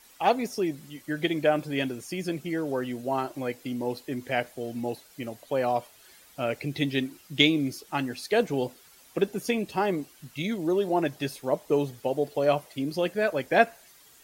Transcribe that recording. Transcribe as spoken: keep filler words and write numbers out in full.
obviously you're getting down to the end of the season here where you want like the most impactful, most, you know, playoff uh, contingent games on your schedule. But at the same time, do you really want to disrupt those bubble playoff teams like that? Like that,